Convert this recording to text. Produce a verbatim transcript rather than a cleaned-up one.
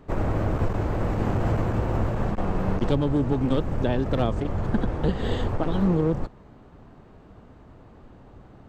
Hindi ka mabubugnot dahil traffic. Parang route